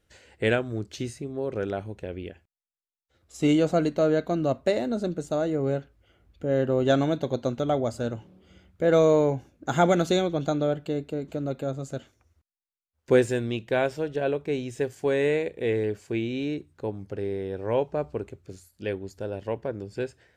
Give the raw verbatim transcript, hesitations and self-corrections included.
Era muchísimo relajo que había. Sí, yo salí todavía cuando apenas empezaba a llover, pero ya no me tocó tanto el aguacero. Pero, ajá, bueno, sígueme contando a ver qué, qué, qué onda, qué vas a hacer. Pues en mi caso ya lo que hice fue, eh, fui, compré ropa porque pues le gusta la ropa, entonces